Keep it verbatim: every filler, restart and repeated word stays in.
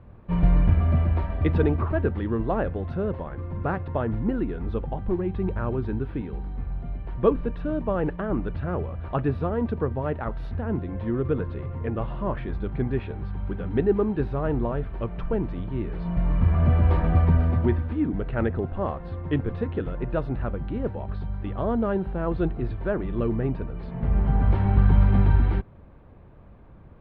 It's an incredibly reliable turbine, backed by millions of operating hours in the field. Both the turbine and the tower are designed to provide outstanding durability in the harshest of conditions, with a minimum design life of twenty years. With few mechanical parts, in particular it doesn't have a gearbox, the R nine thousand is very low maintenance.